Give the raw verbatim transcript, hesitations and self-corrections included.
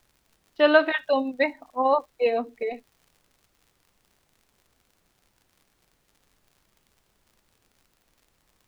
चलो फिर तुम भी। Okay okay.